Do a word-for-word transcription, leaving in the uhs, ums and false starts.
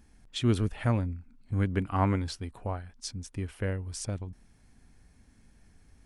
She was with Helen, who had been ominously quiet since the affair was settled.